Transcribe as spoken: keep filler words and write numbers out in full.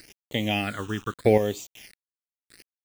working on a Reaper course.